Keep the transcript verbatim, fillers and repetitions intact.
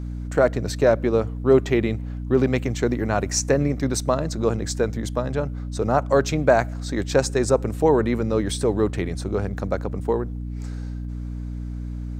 Retracting the scapula, rotating, really making sure that you're not extending through the spine. So go ahead and extend through your spine, John. So not arching back, so your chest stays up and forward even though you're still rotating. So go ahead and come back up and forward.